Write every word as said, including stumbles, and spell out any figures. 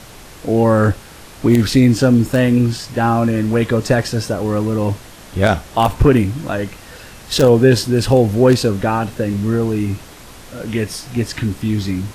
or we've seen some things down in Waco, Texas that were a little yeah off-putting. Like, so this this whole voice of God thing really uh, gets gets confusing.